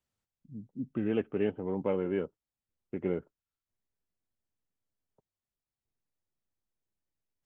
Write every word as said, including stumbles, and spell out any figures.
Viví la experiencia por un par de días. ¿Qué crees?